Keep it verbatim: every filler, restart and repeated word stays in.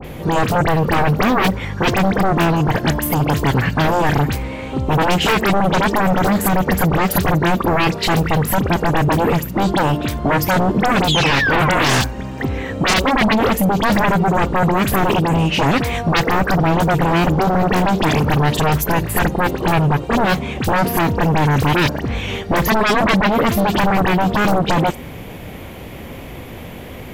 Mevri dan kawan-kawan akan kembali beraksi di tanah air. Indonesia akan menjadi tuan rumah seri kesebelas Superbike World Championship atau W S B K musim dua ribu dua puluh dua. Balapan W S B K dua ribu dua puluh dua seri Indonesia bakal kembali digelar di Mandalika International Track Circuit Lombok Tengah, Nusa Tenggara Barat. Musim lalu W S B K Mandalika menjadi